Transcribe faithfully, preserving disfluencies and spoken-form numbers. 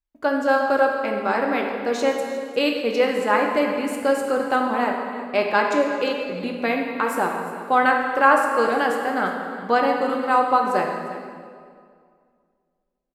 Conserve करप environment तशेंच एक हेजेर जायते डिस्कस करता म्हळ्यार एकाचेर एक डिपेंड आसा कोणाक त्रास करनासतना बरें करून रावपाक जाय.